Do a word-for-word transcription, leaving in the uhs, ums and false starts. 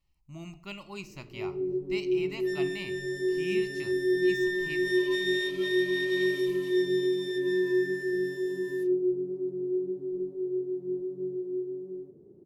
मुमकन होई सकेआ ते एह्दे कन्नै खीर च इस खेतर